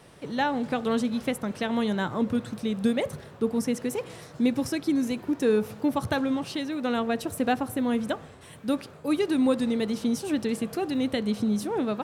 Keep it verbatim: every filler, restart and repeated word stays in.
Là, au cœur de l'Angers Geek Fest, hein, clairement, il y en a un peu toutes les deux mètres, donc on sait ce que c'est. Mais pour ceux qui nous écoutent euh, confortablement chez eux ou dans leur voiture, c'est pas forcément évident. Donc, au lieu de moi donner ma définition, je vais te laisser toi donner ta définition et on va voir